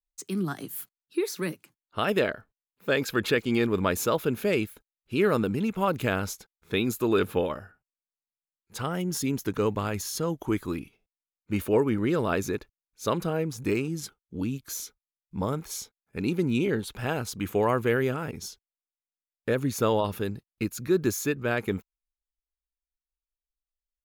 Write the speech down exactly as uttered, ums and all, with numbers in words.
in life. Here's Rick. Hi there. Thanks for checking in with myself and Faith here on the mini podcast, Things to Live For. Time seems to go by so quickly. Before we realize it, sometimes days, weeks, months, and even years pass before our very eyes. Every so often, it's good to sit back and